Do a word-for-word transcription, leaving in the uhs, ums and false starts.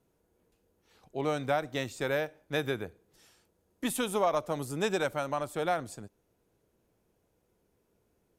Ulu Önder gençlere ne dedi? Bir sözü var atamızın. Nedir efendim? Bana söyler misiniz?